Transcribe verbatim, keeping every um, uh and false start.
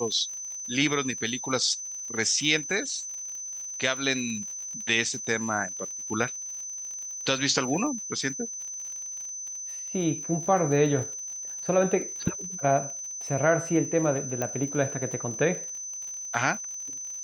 libros ni películas recientes que hablen de ese tema en particular. ¿Tú has visto alguno reciente? Sí, un par de ellos. Solamente para cerrar, sí, el tema de, de la película esta que te conté. Ajá.